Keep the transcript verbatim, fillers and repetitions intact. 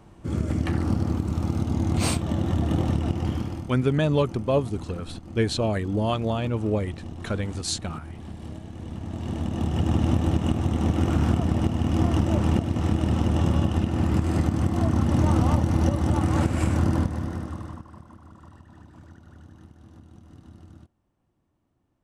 When the men looked above the cliffs, they saw a long line of white cutting the sky.